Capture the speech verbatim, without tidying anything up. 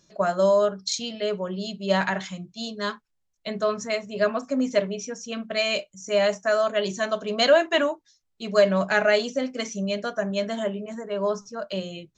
Ecuador, Chile, Bolivia, Argentina. Entonces, digamos que mi servicio siempre se ha estado realizando primero en Perú y bueno, a raíz del crecimiento también de las líneas de negocio, eh,